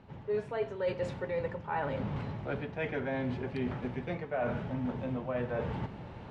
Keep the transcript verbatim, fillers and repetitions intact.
there's a slight delay just for doing the compiling. Well, if you take advantage, if you if you think about it in the, in the way that